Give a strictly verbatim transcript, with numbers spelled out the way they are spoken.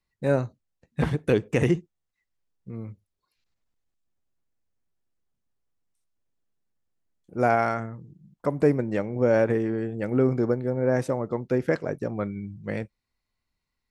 Thấy không? Tự kỷ. Ừ. Là công ty mình nhận về thì nhận lương từ bên Canada xong rồi công ty phát lại cho mình mẹ.